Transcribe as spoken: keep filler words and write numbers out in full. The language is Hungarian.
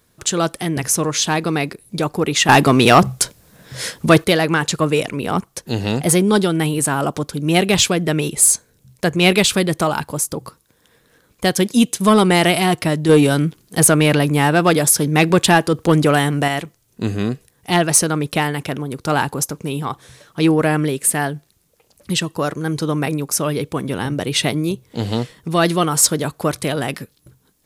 kapcsolat ennek szorossága meg gyakorisága miatt, vagy tényleg már csak a vér miatt. Uh-huh. Ez egy nagyon nehéz állapot, hogy mérges vagy, de mész. Tehát mérges vagy, de találkoztok. Tehát, hogy itt valamerre el kell dőljön ez a mérleg nyelve, vagy az, hogy megbocsátod, pongyola ember, uh-huh. elveszed, ami kell neked, mondjuk találkoztok néha, ha jóra emlékszel, és akkor nem tudom, megnyugszol, hogy egy pongyola ember is ennyi. Uh-huh. Vagy van az, hogy akkor tényleg